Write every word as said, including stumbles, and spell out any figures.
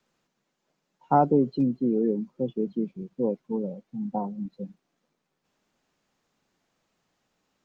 他对竞技游泳科学技术做出了重大贡献。